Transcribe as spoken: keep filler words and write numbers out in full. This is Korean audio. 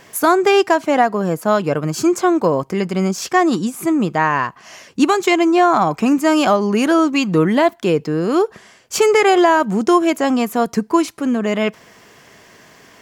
썬데이 카페라고 해서 여러분의 신청곡 들려드리는 시간이 있습니다. 이번 주에는요, 굉장히 a little bit 놀랍게도 신데렐라 무도회장에서 듣고 싶은 노래를